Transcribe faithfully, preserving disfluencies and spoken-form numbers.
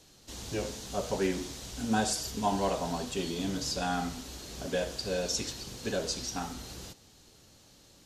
Yeah. I probably most mine right up on my G V M is um, about uh, six, bit over six ton.